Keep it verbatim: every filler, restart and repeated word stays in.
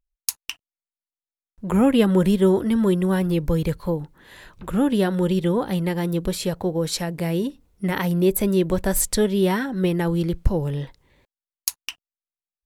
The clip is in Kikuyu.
Gloria Mũrirũ nĩ mũini wa nyĩmbo irĩkũ? Gloria Mũrirũ ainaga nyĩmbo cia kũgoca Ngai na ainĩte nyĩmbo ta Storia mena Willy Paul.